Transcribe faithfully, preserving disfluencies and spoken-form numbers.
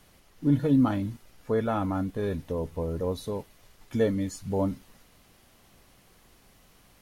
Wilhelmine fue la amante del todopoderoso Clemens von